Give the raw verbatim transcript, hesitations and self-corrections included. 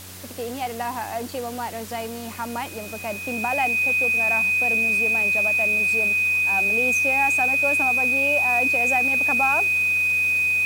Ketika ini adalah Encik Muhammad Rozaimi Hamad yang merupakan Timbalan Ketua Pengarah Permuziuman Jabatan Muzium uh, Malaysia. Assalamualaikum, selamat pagi uh, Encik Rozaimi, apa khabar?